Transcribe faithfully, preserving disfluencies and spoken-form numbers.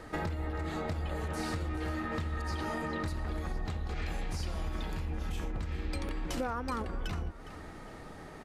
Bro, I'm out.